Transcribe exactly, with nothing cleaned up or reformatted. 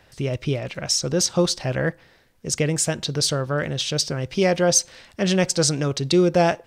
the I P address. So this host header is getting sent to the server, and it's just an I P address. Nginx doesn't know what to do with that.